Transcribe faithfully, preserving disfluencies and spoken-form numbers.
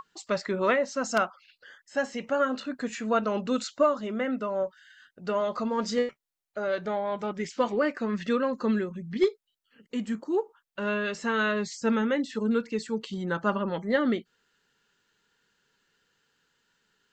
parce que ouais, ça, ça, ça, c'est pas un truc que tu vois dans d'autres sports et même dans, dans, comment dire, euh, dans, dans des sports, ouais, comme violents, comme le rugby. Et du coup, euh, ça, ça m'amène sur une autre question qui n'a pas vraiment de lien, mais